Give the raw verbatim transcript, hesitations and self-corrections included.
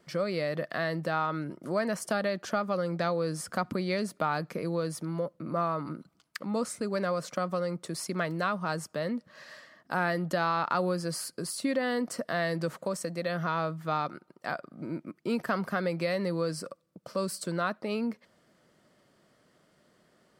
enjoy it. And um, when I started traveling, that was a couple of years back. It was mo- um, mostly when I was traveling to see my now husband. And uh, I was a, a student, and of course I didn't have um, uh, income coming in. It was close to nothing.